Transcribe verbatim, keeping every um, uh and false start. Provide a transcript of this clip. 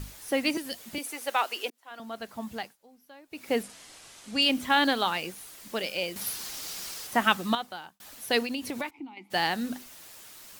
So this is this is about the internal mother complex also, because we internalize what it is to have a mother. So we need to recognize them